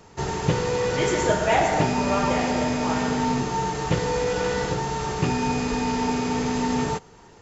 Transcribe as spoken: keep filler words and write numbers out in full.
This is the best neuron that I can find.